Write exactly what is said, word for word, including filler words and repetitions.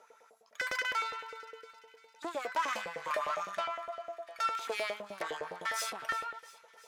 夜半来，天明气。